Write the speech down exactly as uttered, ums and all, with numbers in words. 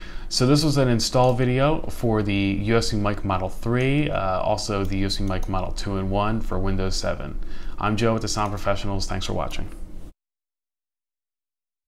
So this was an install video for the U S B Mic Model three, uh, also the U S B Mic Model two in one for Windows seven. I'm Joe with the Sound Professionals. Thanks for watching.